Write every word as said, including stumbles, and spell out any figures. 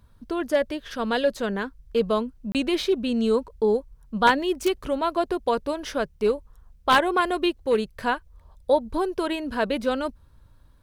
আন্তর্জাতিক সমালোচনা এবং বিদেশী বিনিয়োগ ও বাণিজ্যে ক্রমাগত পতন সত্ত্বেও পারমাণবিক পরীক্ষা অভ্যন্তরীণভাবে জনপ্রিয়।